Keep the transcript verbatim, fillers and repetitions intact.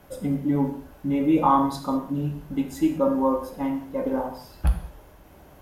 Include Navy Arms Company, Dixie Gun Works, and Cabela's.